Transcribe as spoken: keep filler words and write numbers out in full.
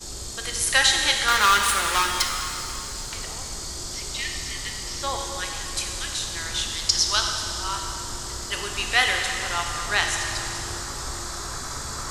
But the discussion had gone on for a long time. It also suggested that the soul might have too much nourishment as well as the body, and it would be better to put off the rest.